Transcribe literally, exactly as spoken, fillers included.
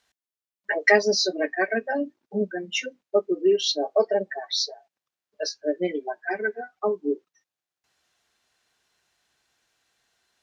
En cas de sobrecàrrega, un ganxo pot obrir-se o trencar-se, desprenent la càrrega al buit.